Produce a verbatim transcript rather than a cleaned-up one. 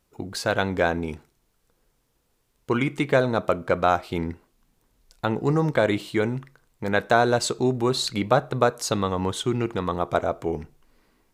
ug sarangani. Politikal nga pagkabahin. Ang unom ka rehiyon nga natala sa ubos gibat-bat sa mga mosunod nga mga parapo.